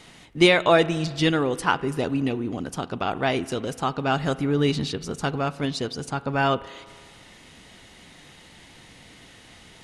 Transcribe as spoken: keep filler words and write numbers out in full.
there are these general topics that we know we want to talk about, right? So let's talk about healthy relationships. Let's talk about friendships. Let's talk about